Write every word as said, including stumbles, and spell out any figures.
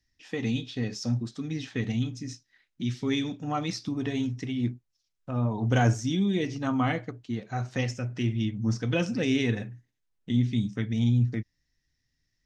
diferente, é, são costumes diferentes, e foi um- uma mistura entre ah, o Brasil e a Dinamarca, porque a festa teve música brasileira, enfim, foi bem, foi